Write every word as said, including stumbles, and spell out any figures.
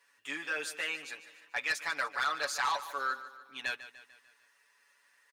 do those things and I guess kind of round us out for, you know,